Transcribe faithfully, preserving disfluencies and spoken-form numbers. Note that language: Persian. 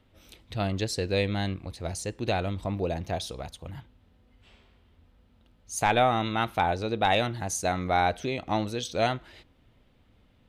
تا اینجا صدای من متوسط بود، الان میخوام بلندتر صحبت کنم. سلام، من فرزاد بیان هستم و توی این آموزش دارم